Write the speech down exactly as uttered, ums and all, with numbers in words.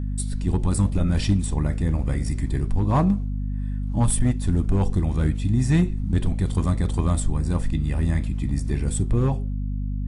qui représente la machine sur laquelle on va exécuter le programme. Ensuite, le port que l'on va utiliser, mettons quatre-vingts quatre-vingts sous réserve qu'il n'y ait rien qui utilise déjà ce port.